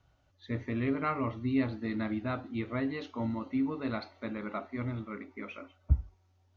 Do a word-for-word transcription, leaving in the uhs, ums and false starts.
Se celebra los días de Navidad y Reyes con motivo de las celebraciones religiosas.